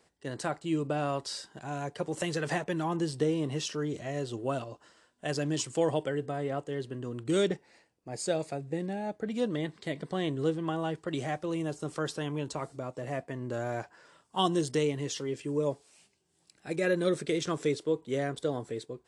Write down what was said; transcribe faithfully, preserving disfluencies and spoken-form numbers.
Going to talk to you about uh, a couple of things that have happened on this day in history as well. As I mentioned before, hope everybody out there has been doing good. Myself, I've been uh, pretty good, man. Can't complain. Living my life pretty happily, and that's the first thing I'm going to talk about that happened uh, on this day in history, if you will. I got a notification on Facebook. Yeah, I'm still on Facebook.